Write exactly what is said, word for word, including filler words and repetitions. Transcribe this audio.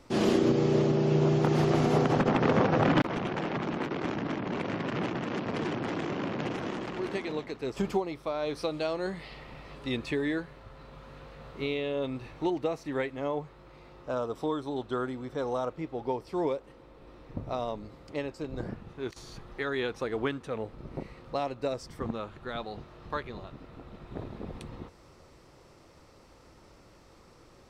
We're taking a look at this two twenty-five Sundowner, the interior, and a little dusty right now. Uh, the floor is a little dirty. We've had a lot of people go through it, um, and it's in this area. It's like a wind tunnel. A lot of dust from the gravel parking lot.